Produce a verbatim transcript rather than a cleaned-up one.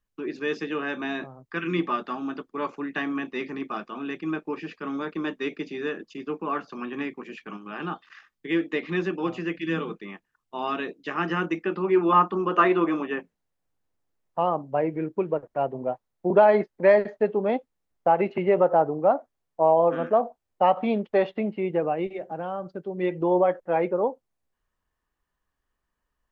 तो इस वजह से जो है मैं हाँ कर नहीं पाता हूँ, मतलब पूरा फुल टाइम मैं देख नहीं पाता हूँ, लेकिन मैं कोशिश करूंगा कि मैं देख के चीजें चीजों को और समझने की कोशिश करूंगा, है ना, क्योंकि देखने से बहुत हाँ चीजें क्लियर होती हैं। और जहां जहां दिक्कत होगी वहां तुम बता ही दोगे मुझे। हाँ भाई बिल्कुल बता दूंगा। पूरा स्क्रैच से तुम्हें सारी चीजें बता दूंगा। और हम्म। मतलब काफी इंटरेस्टिंग चीज है भाई, आराम से तुम एक दो बार ट्राई करो।